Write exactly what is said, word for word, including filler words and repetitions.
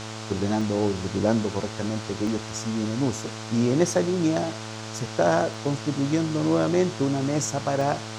ordenando o rotulando correctamente aquellos que siguen en uso. Y en esa línea se está constituyendo nuevamente una mesa para